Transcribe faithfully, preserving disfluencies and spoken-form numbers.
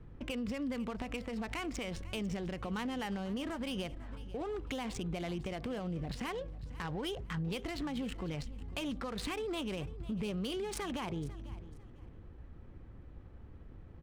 que ens hem d'emportar aquestes vacances? Ens el recomana la Noemí Rodríguez, un clàssic de la literatura universal, avui amb lletres majúscules. El corsari negre, d'Emilio Salgari.